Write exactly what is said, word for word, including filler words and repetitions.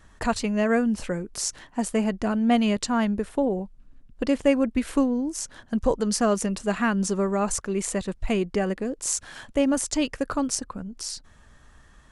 cutting their own throats, as they had done many a time before. But if they would be fools, and put themselves into the hands of a rascally set of paid delegates, they must take the consequence.